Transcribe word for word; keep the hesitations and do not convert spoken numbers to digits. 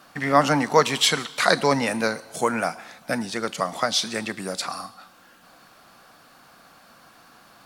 你比方说你过去吃了太多年的荤了，那你这个转换时间就比较长。